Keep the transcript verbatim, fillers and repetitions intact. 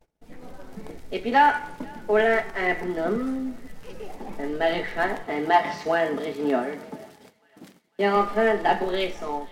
Et puis là, Paulin, un bonhomme, un maréchal, un marsouin de Brésiniol, qui est en train de labourer son